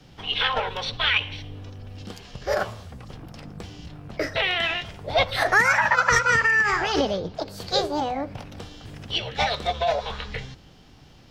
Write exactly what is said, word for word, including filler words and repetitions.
The hour must fight. Trinity, excuse you. You held the Mohawk.